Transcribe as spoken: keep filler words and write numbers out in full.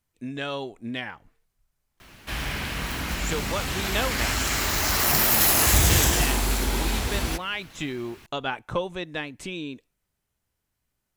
know now. So what we know now is that we've been lied to about COVID nineteen